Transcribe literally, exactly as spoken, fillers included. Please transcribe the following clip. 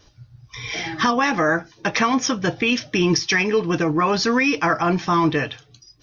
However, accounts of the thief being strangled with a rosary are unfounded.